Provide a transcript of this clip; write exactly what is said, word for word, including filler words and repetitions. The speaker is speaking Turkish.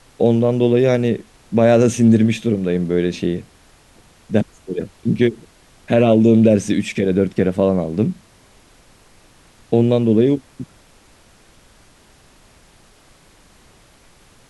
Ondan dolayı hani bayağı da sindirmiş durumdayım böyle şeyi. Dersleri. Çünkü her aldığım dersi üç kere dört kere falan aldım. Ondan dolayı